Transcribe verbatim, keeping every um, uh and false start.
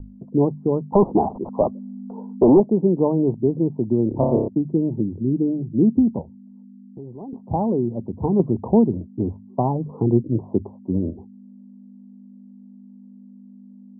North Shore Toastmasters Club. When Nick isn't growing his business or doing public speaking, he's meeting new people. His lunch tally at the time of recording is five hundred sixteen.